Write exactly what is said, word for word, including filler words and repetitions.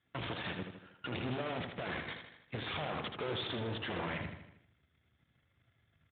And he laughed back, his heart bursting with joy.